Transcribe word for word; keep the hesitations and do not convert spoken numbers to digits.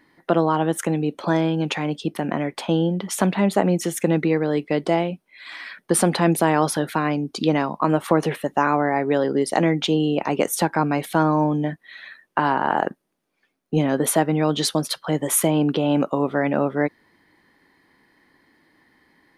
but a lot of it's gonna be playing and trying to keep them entertained. Sometimes that means it's gonna be a really good day, but sometimes I also find, you know, on the fourth or fifth hour, I really lose energy. I get stuck on my phone. Uh, you know, the seven-year-old just wants to play the same game over and over.